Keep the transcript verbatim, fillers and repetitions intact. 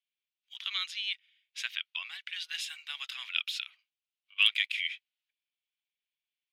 Autrement dit, ça fait pas mal plus de scènes dans votre enveloppe, ça. Banque Q.